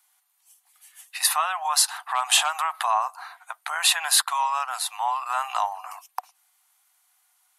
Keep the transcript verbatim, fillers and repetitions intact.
His father was Ramchandra Pal, a Persian scholar and small landowner.